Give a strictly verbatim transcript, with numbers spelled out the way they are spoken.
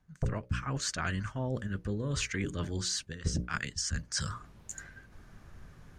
Thorpe House Dining Hall in a below street level space at its centre.